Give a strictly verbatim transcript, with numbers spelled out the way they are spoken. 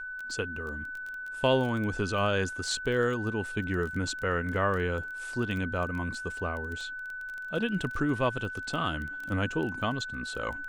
said Durham, following with his eyes the spare little figure of Miss Berengaria flitting about amongst the flowers. "I didn't approve of it at the time, and I told Conniston so.